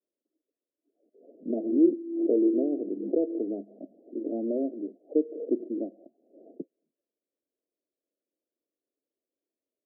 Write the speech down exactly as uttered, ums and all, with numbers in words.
Mariée, elle est mère de quatre enfants et grand-mère de sept petits-enfants.